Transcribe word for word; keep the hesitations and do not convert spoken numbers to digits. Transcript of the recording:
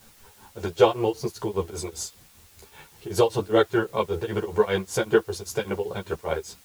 at the John Molson School of Business. He's also director of the David O'Brien Center for Sustainable Enterprise.